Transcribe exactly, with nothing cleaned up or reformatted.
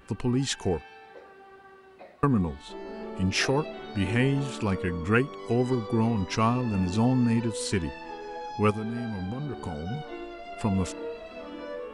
the police corps. Criminals, in short, behaves like a great overgrown child in his own native city, where the name of Bundercombe, from the